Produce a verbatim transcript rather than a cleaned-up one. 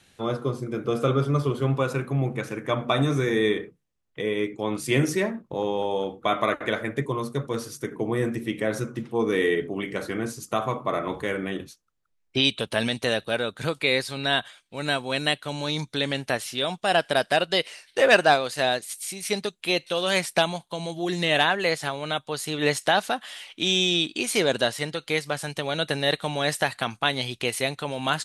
no es consciente. Entonces, tal vez una solución puede ser como que hacer campañas de eh, conciencia o pa- para que la gente conozca, pues, este, cómo identificar ese tipo de publicaciones estafa para no caer en ellas. Sí, totalmente de acuerdo. Creo que es una, una buena como implementación para tratar de, de verdad, o sea, sí siento que todos estamos como vulnerables a una posible estafa y, y sí, verdad, siento que es bastante bueno tener como estas campañas y que sean como más